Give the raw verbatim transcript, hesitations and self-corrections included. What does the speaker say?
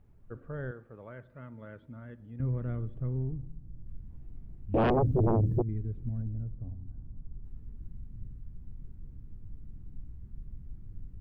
For prayer for the last time last night, you know what I was told? I will give it to you this morning in a song.